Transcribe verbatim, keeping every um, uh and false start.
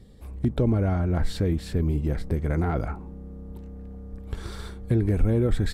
y tomará las seis semillas de granada. El guerrero se